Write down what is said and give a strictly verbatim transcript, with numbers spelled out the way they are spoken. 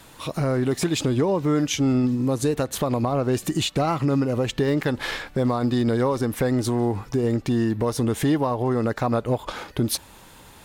ich Neujahr wünschen, man sieht das zwar normalerweise ich da nehmen, aber ich denke, wenn man die Neujahrsempfänge so die, die Boss und der Februar und da kam das auch